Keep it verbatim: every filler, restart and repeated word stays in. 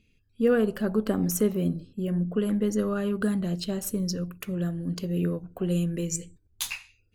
Yoweri Kaguta Museveni ye mukulembeze wa Uganda akyasinze okutuula mu ntebe y'obukulembeze.